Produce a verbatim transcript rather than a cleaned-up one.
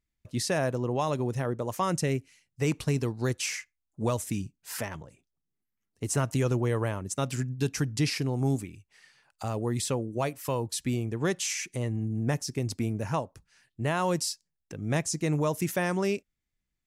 Like you said a little while ago with Harry Belafonte, they play the rich, wealthy family. It's not the other way around. It's not the, the traditional movie uh, where you saw white folks being the rich and Mexicans being the help. Now it's the Mexican wealthy family